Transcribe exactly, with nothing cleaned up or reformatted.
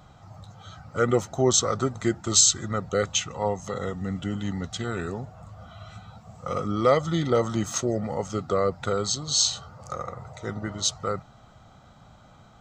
And of course I did get this in a batch of uh, Minduli material. A lovely, lovely form of the diaptases uh, can be displayed.